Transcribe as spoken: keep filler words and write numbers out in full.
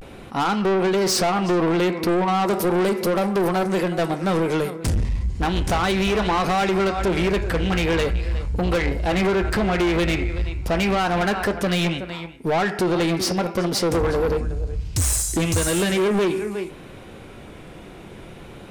ஆண்டோர்களே சான்றோர்களே, தோணாத பொருளை தொடர்ந்து உணர்ந்து கண்ட மன்னவர்களே, நம் தாய் வீர மாகாளி குலத்து வீர கண்மணிகளே, உங்கள் அனைவருக்கும் அடியவனின் பணிவான வணக்கத்தினையும் வாழ்த்துதலையும் சமர்ப்பணம் செய்து கொள்கிறேன். இந்த நல்ல நிகழ்வை